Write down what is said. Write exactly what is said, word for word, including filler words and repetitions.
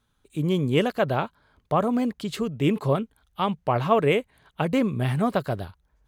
ᱤᱧᱤᱧ ᱧᱮᱞ ᱟᱠᱟᱫᱟ ᱯᱟᱨᱚᱢᱮᱱ ᱠᱤᱪᱷᱩ ᱫᱤᱱ ᱠᱷᱚᱱ ᱟᱢ ᱯᱟᱲᱦᱟᱣ ᱨᱮ ᱟᱹᱰᱤᱢ ᱢᱮᱦᱱᱚᱛ ᱟᱠᱟᱫᱟ ᱾